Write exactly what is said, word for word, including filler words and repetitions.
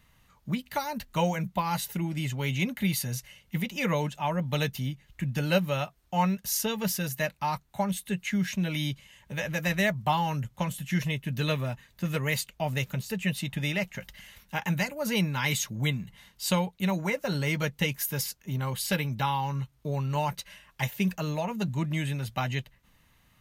We can't go and pass through these wage increases if it erodes our ability to deliver on services that are constitutionally, that they're bound constitutionally to deliver to the rest of their constituency, to the electorate. Uh, and that was a nice win. So, you know, whether Labour takes this, you know, sitting down or not, I think a lot of the good news in this budget